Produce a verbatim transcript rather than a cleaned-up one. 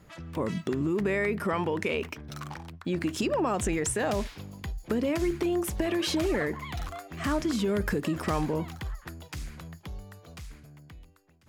for blueberry crumble cake. You could keep them all to yourself, but everything's better shared. How does your cookie crumble?